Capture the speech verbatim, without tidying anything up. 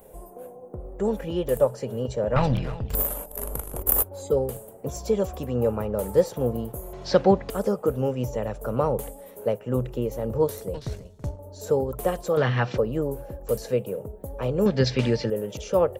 Don't create a toxic nature around you. So, instead of keeping your mind on this movie, support other good movies that have come out, like Loot Case and Bhosle. So that's all I have for you for this video. I know this video is a little short,